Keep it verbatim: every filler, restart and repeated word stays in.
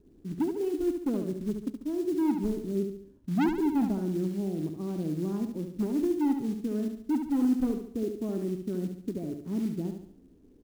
Good Neighbor Service with surprisingly great rates. You can combine your home, auto, life, or small business insurance with quote-unquote State Farm insurance today. I'm just